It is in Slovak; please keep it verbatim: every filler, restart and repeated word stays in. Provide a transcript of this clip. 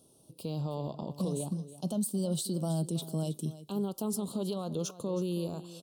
takého okolia. Jasne. A tam si teda študovala na tej škole aj ty? Áno, tam som chodila do školy a